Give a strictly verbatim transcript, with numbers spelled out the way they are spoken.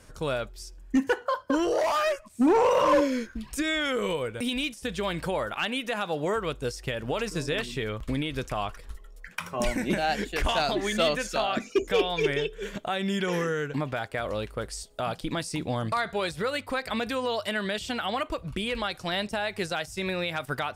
clips. What? Dude, he needs to join Cord. I need to have a word with this kid. What is his issue? We need to talk. Call me. That shit Call, we so need to talk. Call me. I need a word. I'm gonna back out really quick. Uh, keep my seat warm. All right, boys, really quick. I'm gonna do a little intermission. I want to put B in my clan tag because I seemingly have forgot